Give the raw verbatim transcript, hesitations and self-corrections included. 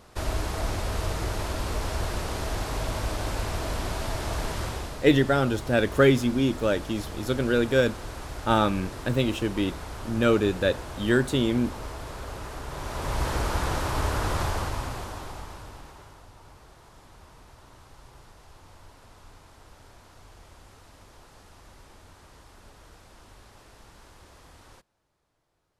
A J Brown just had a crazy week. Like, he's he's looking really good. Um, I think it should be noted that your team